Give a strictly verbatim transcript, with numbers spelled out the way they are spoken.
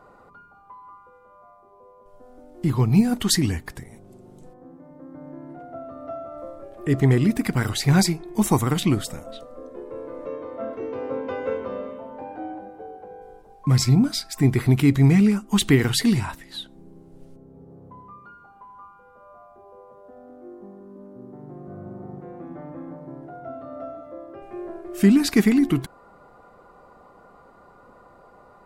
Η γωνία του συλλέκτη. Επιμελείται και παρουσιάζει ο Θόδωρος Λούστας. Μαζί μας στην τεχνική επιμέλεια ο Σπύρος Ηλιάδης. Φίλες και φίλοι του